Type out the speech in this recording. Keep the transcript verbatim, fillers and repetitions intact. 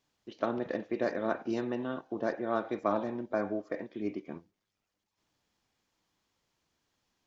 sich damit entweder ihrer Ehemänner oder ihrer Rivalinnen bei Hofe entledigen.